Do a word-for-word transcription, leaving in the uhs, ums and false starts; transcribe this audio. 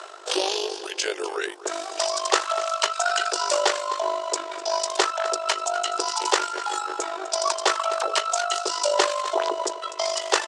Game. Regenerate.